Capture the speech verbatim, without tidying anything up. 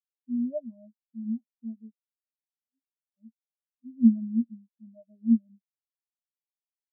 He realized how much there was to say, even when meeting with another woman.